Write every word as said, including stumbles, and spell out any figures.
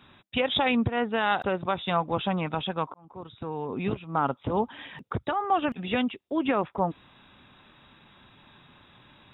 Pierwsza impreza to jest właśnie ogłoszenie waszego konkursu już w marcu. Kto może wziąć udział w konkursie?